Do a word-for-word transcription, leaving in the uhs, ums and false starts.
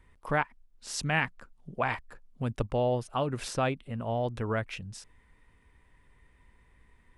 Crack, smack, whack went the balls out of sight in all directions.